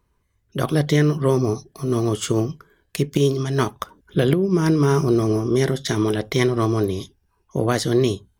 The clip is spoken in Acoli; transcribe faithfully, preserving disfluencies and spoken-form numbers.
Dok latin Romo onongo ocung ki piny manok. Lalu man ma onongo mito camo latin Romo-ni, owaco ni,